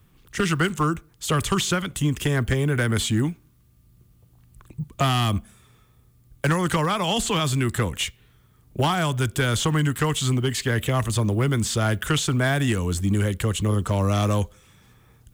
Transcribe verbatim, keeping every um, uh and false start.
Trisha Binford starts her seventeenth campaign at M S U. Um, and Northern Colorado also has a new coach. Wild that uh, so many new coaches in the Big Sky Conference on the women's side. Kristen Matteo is the new head coach of Northern Colorado.